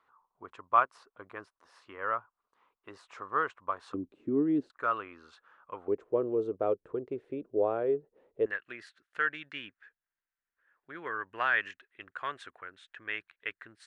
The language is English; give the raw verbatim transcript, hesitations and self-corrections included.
which abuts against the Sierra, is traversed by some curious gullies, of which one was about twenty feet wide and at least thirty deep. We were obliged, in consequence, to make a considerable